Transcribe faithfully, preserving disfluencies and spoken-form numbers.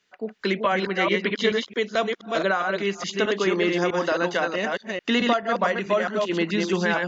clip art में जाइए, pictures पे, तब अगर आपके सिस्टम में कोई इमेज है वो डालना चाहते हैं, क्लिप आर्ट में बाय डिफॉल्ट कुछ इमेजेस जो है